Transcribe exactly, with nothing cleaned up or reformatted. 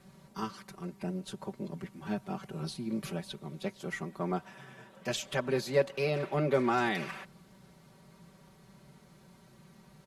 acht und dann zu gucken, ob ich um halb acht oder sieben, vielleicht sogar um sechs Uhr schon komme, das stabilisiert Ehen ungemein.